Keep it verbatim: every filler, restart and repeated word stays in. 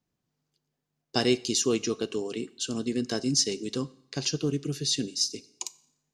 Parecchi suoi giocatori sono diventati in seguito calciatori professionisti.